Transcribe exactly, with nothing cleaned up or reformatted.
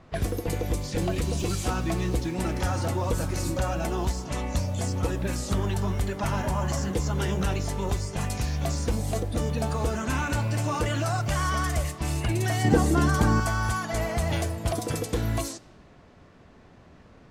Siamo lì sul pavimento in una casa vuota che sembra la nostra. Le persone con le parole senza mai una risposta. Ci siamo fottuti ancora una notte fuori al locale. Meno male.